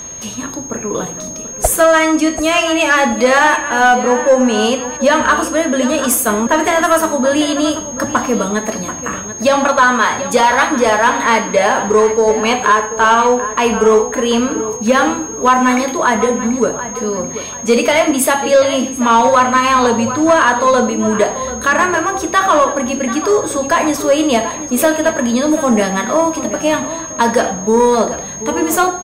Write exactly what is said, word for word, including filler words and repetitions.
Kayaknya aku perlu lagi deh. Selanjutnya ini ada uh, brow pomade yang aku sebenarnya belinya iseng, tapi ternyata pas aku beli ini kepake banget ternyata. Yang pertama, jarang-jarang ada brow pomade atau eyebrow cream yang warnanya tuh ada dua tuh. Jadi kalian bisa pilih mau warna yang lebih tua atau lebih muda. Karena memang kita kalau pergi-pergi tuh suka nyesuaiin ya. Misal kita perginya tuh mau kondangan, oh kita pakai yang agak bold. Tapi misal